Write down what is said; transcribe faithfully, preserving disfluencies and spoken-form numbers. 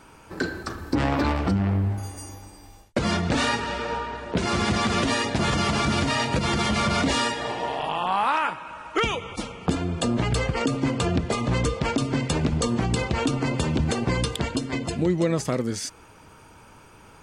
Muy buenas tardes.